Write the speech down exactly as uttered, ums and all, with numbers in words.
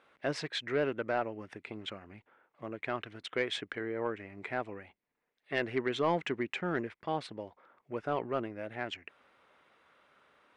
Essex dreaded a battle with the king's army on account of its great superiority in cavalry, and he resolved to return, if possible, without running that hazard.